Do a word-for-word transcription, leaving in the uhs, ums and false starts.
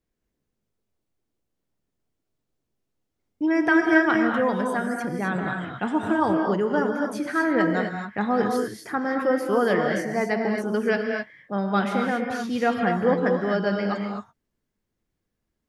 因为当天晚上只有我们三个请假了嘛，然后后来我我就问我说其他的人呢？然后是他们说所有的人现在在公司都是，嗯，往身上披着很多很多的那个